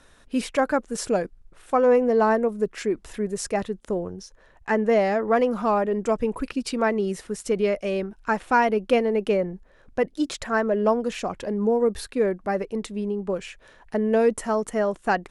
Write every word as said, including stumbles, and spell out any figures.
He struck up the slope, following the line of the troop through the scattered thorns, and there, running hard and dropping quickly to my knees for steadier aim, I fired again and again, but each time a longer shot and more obscured by the intervening bush, and no telltale thud